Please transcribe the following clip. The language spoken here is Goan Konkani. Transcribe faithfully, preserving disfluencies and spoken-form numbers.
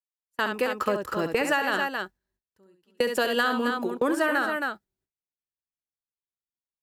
सामकें खतखतें जालां. थंय कितें चल्लां म्हूण कोण जाणा.